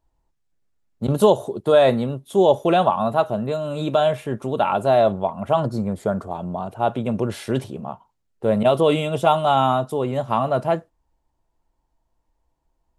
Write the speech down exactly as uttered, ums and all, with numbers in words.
你们做互，对，你们做互联网的，它肯定一般是主打在网上进行宣传嘛，它毕竟不是实体嘛。对，你要做运营商啊，做银行的，它